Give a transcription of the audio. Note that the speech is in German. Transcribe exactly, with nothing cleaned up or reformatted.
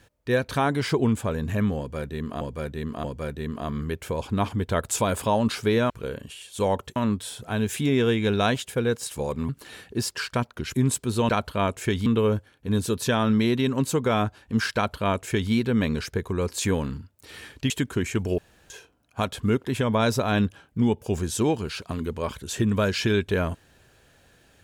Der tragische Unfall in Hemmoor, bei dem, bei dem, bei dem am Mittwochnachmittag zwei Frauen schwer sorgt und eine Vierjährige leicht verletzt worden, ist Stadtgeschichte, insbesondere im Stadtrat für jede, in den sozialen Medien und sogar im Stadtrat für jede Menge Spekulationen. Die Küche Brot hat möglicherweise ein nur provisorisch angebrachtes Hinweisschild der